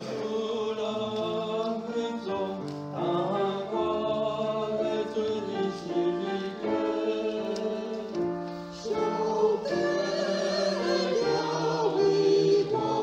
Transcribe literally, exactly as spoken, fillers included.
主的恩宠，他挂在主的心里边，晓得了。